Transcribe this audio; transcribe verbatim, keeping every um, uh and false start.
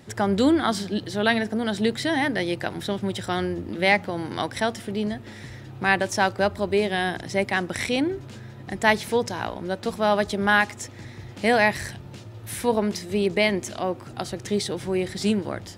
Het kan doen als, zolang je het kan doen als luxe. Hè, dat je kan, soms moet je gewoon werken om ook geld te verdienen. Maar dat zou ik wel proberen, zeker aan het begin, een tijdje vol te houden. Omdat toch wel wat je maakt heel erg vormt wie je bent, ook als actrice of hoe je gezien wordt.